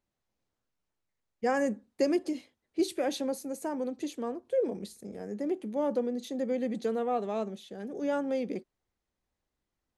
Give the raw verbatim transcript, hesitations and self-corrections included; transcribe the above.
Yani demek ki hiçbir aşamasında sen bunun pişmanlık duymamışsın yani. Demek ki bu adamın içinde böyle bir canavar varmış yani. Uyanmayı bekliyor.